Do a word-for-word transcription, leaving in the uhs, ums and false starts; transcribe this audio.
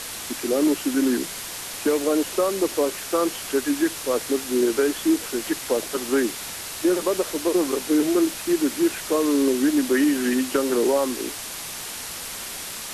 इतला नोसिदिली कि Afghanistan the Pakistan strategic partner دی دایسي strategic पार्टनر دی ډېر بد خبره ده په ملک کې د دې کال ویني بهیږي جنگ روان دی